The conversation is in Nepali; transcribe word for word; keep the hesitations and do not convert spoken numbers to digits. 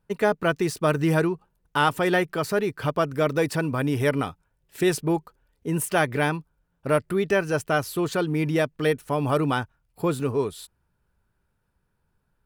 तपाईँका प्रतिस्पर्धीहरू आफैलाई कसरी खपत गर्दैछन् भनी हेर्न फेसबुक, इन्स्टाग्राम र ट्विटर जस्ता सोसल मिडिया प्लेटफर्महरूमा खोज्नुहोस्।